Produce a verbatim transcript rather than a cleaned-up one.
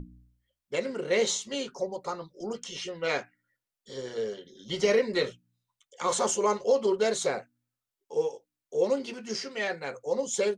Benim resmi komutanım, ulu kişim ve e, liderimdir. Asas olan odur derse, o, onun gibi düşünmeyenler, onun sevdiği